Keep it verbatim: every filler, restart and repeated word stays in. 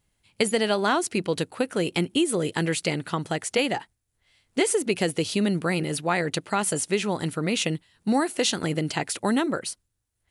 is that it allows people to quickly and easily understand complex data. This is because the human brain is wired to process visual information more efficiently than text or numbers.